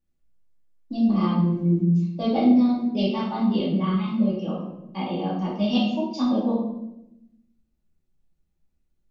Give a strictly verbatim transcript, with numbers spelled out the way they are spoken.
Nhưng mà ừm, tôi vẫn ừm, đề cao quan điểm là hai người kiểu phải ờ, cảm thấy hạnh phúc trong cái cuộc